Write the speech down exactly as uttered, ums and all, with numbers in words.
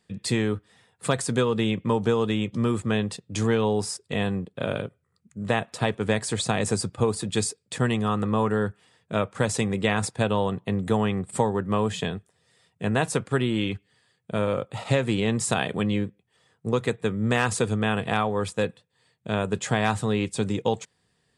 to flexibility, mobility, movement, drills, and uh, that type of exercise, as opposed to just turning on the motor, uh, pressing the gas pedal, and, and going forward motion. And that's a pretty uh, heavy insight when you look at the massive amount of hours that uh, the triathletes or the ultra